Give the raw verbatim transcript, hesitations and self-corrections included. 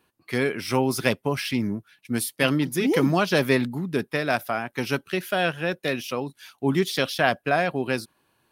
que j'oserais pas chez nous. Je me suis permis de dire oui. que moi, j'avais le goût de telle affaire, que je préférerais telle chose, au lieu de chercher à plaire au résultat.